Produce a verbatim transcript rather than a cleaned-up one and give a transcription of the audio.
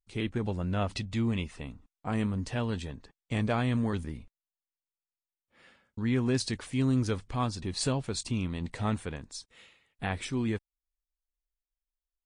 capable enough to do anything. I am intelligent, and I am worthy. Realistic feelings of positive self-esteem and confidence. Actually,